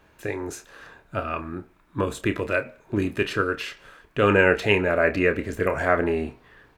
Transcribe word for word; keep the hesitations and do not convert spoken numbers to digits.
things. Um, most people that leave the church don't entertain that idea because they don't have any